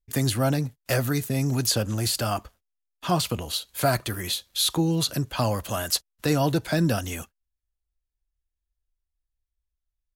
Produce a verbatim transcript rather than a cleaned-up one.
things running, everything would suddenly stop. Hospitals, factories, schools, and power plants, they all depend on you.